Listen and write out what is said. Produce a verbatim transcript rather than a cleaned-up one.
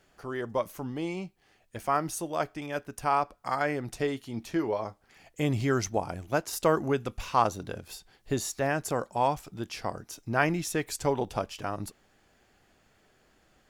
career. But for me, if I'm selecting at the top, I am taking Tua. And here's why. Let's start with the positives. His stats are off the charts. ninety-six total touchdowns.